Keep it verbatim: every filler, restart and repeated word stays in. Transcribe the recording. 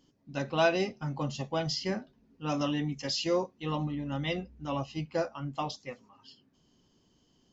Declare, en conseqüència, la delimitació i l'emmillonament de la finca en tals termes.